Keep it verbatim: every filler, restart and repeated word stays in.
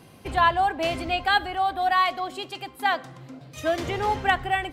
जालोर भेजने का विरोध हो रहा है। दोषी चिकित्सक झुंझुनू प्रकरण